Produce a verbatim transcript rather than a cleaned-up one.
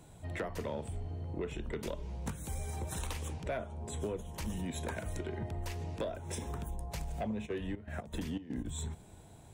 drop it off, wish it good luck. That's what you used to have to do. But I'm going to show you how to use